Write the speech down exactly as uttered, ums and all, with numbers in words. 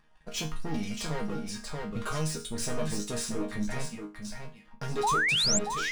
Chaplin, Talbot, Talbot, in concert with some of his distant companions, undertook to furnish